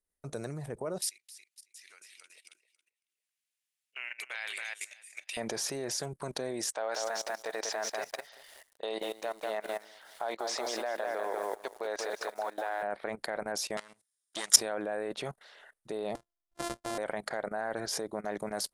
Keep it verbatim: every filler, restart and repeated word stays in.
Mantener mis recuerdos, sí, sí, sí, sí lo haré, lo haré, lo haré, lo haré. Mm, vale, vale. Entiendo, sí, es un punto de vista bastante interesante. Eh, y también algo similar a lo que puede ser como la reencarnación, bien se habla de ello, de, de reencarnar según algunas